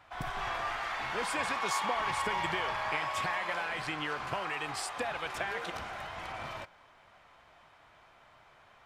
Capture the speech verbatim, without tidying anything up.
This isn't the smartest thing to do, antagonizing your opponent instead of attacking.